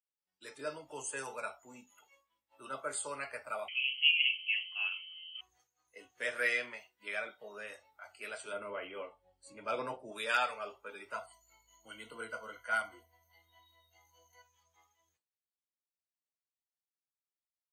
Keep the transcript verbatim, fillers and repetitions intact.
Le estoy dando un consejo gratuito de una persona que trabaja el P R M llegar al poder aquí en la ciudad de Nueva York. Sin embargo, no cubearon a los periodistas, Movimiento Periodista por el Cambio.